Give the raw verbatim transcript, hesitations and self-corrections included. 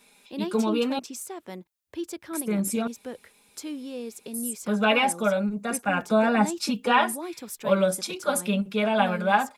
y como viene extensión, pues varias coronitas para todas las chicas o los chicos, quien quiera, la verdad,